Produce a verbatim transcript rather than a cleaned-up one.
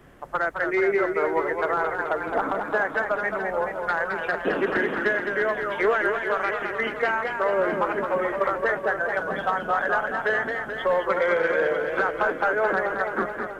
A Fratelli io trovo che sarà también hubo una denuncia de incendio y bueno, eso ratifica todo el marco de protesta que habíamos llevado adelante sobre la falta de orden.